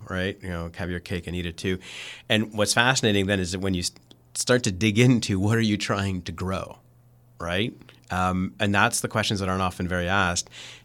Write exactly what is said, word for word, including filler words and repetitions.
right? You know, have your cake and eat it too. And what's fascinating then is that when you start to dig into what are you trying to grow, right? Um, and that's the questions that aren't often very asked.